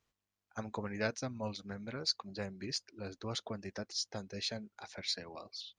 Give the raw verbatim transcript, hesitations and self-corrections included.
Amb comunitats amb molts membres, com ja hem vist, les dues quantitats tendeixen a fer-se iguals.